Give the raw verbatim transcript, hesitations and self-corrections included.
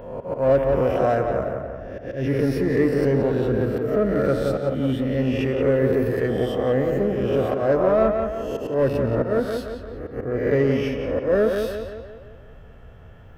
As you can see, eight tables is a bit different because I'm not using any shape-oriented tables or anything. It's just I V A, fourteen hertz, per page hertz.